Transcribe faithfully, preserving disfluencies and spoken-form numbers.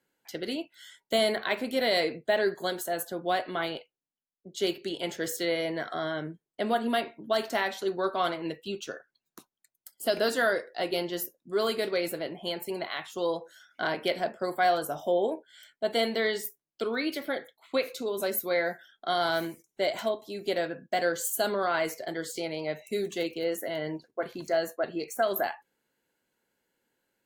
activity, then I could get a better glimpse as to what might Jake be interested in um, and what he might like to actually work on in the future. So those are, again, just really good ways of enhancing the actual uh, GitHub profile as a whole. But then there's three different quick tools, I swear, um, that help you get a better summarized understanding of who Jake is and what he does, what he excels at.